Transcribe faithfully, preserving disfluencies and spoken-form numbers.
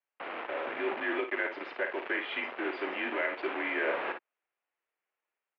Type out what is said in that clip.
Uh, you're, you're looking at some speckle face sheep, uh, some ewe lambs that we uh,